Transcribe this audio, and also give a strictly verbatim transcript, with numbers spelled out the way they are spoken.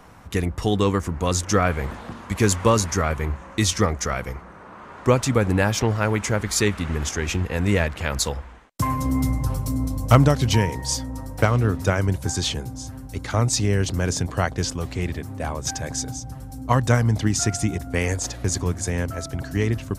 getting pulled over for buzzed driving, because buzzed driving is drunk driving. Brought to you by the National Highway Traffic Safety Administration and the Ad Council. I'm Doctor James, founder of Diamond Physicians, a concierge medicine practice located in Dallas, Texas. Our Diamond three sixty Advanced Physical Exam has been created for